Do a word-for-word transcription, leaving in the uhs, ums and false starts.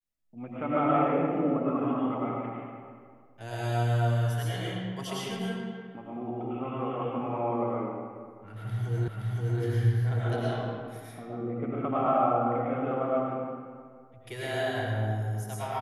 ومتسمع عليه وده النهر. آه ثانية واشنطن. مظبوط، الشجرة الرقم أول. جبت الأول. حبيبي كده سبعة كام؟ كده سبعة كام؟ كده سبعة